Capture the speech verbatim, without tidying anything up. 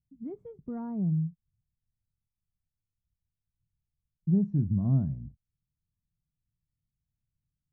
This is Brian. This is mine.